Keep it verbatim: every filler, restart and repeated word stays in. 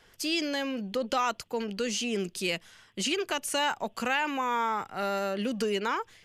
цінним додатком до жінки. Жінка – це окрема е, людина,